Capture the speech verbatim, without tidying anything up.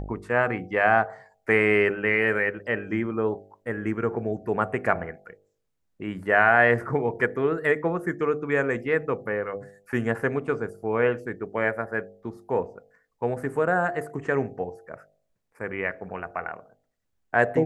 escuchar y ya te leer el, el libro, el libro como automáticamente. Y ya es como que tú, es como si tú lo estuvieras leyendo, pero sin hacer muchos esfuerzos y tú puedes hacer tus cosas. Como si fuera escuchar un podcast, sería como la palabra. ¿A ti